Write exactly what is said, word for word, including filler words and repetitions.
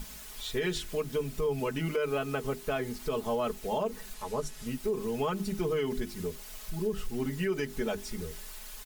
শেষ পর্যন্ত মডিউলার রান্নাঘরটা ইনস্টল হওয়ার পর আমার স্ত্রী তো রোমাঞ্চিত হয়ে উঠেছিল, পুরো স্বর্গীয় দেখতে লাগছিল।